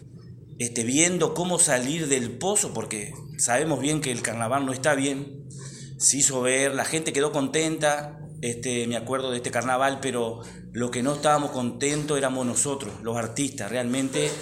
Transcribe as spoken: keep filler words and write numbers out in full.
este, viendo cómo salir del pozo, porque sabemos bien que el carnaval no está bien. Se hizo ver, la gente quedó contenta, este, me acuerdo de este carnaval, pero lo que no estábamos contentos éramos nosotros, los artistas, realmente.